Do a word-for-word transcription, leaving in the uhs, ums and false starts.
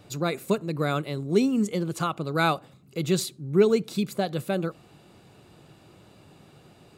his right foot in the ground and leans into the top of the route, it just really keeps that defender